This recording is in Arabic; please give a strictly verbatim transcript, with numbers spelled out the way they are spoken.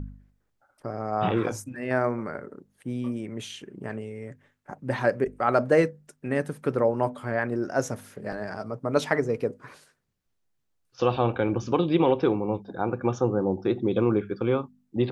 حقيقة. فحاسس ان هي م- في مش يعني بح... ب... على بداية ان هي تفقد رونقها يعني للأسف، يعني ما اتمناش حاجة زي كده. صراحة كان، بس برضه دي مناطق ومناطق. عندك مثلا زي منطقة ميلانو اللي في إيطاليا دي